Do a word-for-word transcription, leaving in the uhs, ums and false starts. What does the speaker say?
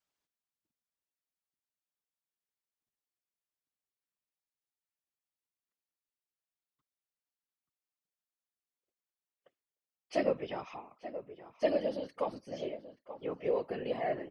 这个比较好，这个比较好，这个就是告诉自己，有比我更厉害的人。